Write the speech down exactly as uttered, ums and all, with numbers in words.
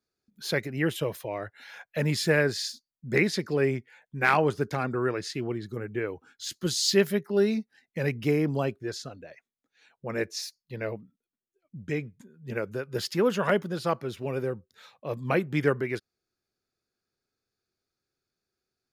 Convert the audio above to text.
second year so far. And he says, basically, now is the time to really see what he's going to do, specifically in a game like this Sunday, when it's, you know, big, you know, the, the Steelers are hyping this up as one of their, uh, might be their biggest